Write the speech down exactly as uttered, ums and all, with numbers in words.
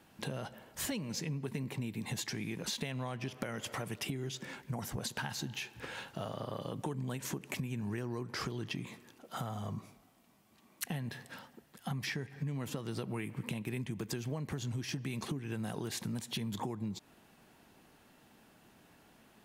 uh, things in, within Canadian history. You know, Stan Rogers, Barrett's Privateers, Northwest Passage, uh, Gordon Lightfoot, Canadian Railroad Trilogy, um, and I'm sure numerous others that we can't get into, but there's one person who should be included in that list, and that's James Gordon's